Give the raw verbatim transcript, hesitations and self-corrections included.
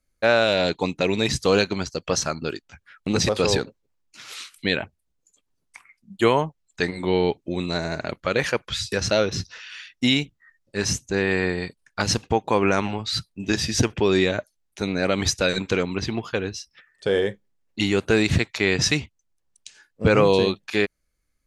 a contar una historia que me está pasando ahorita, una ¿Qué pasó? situación. Mira, yo tengo una pareja, pues ya sabes, y este, hace poco hablamos de si se podía tener amistad entre hombres y mujeres, Sí. y yo te dije que sí, Ujú, pero sí.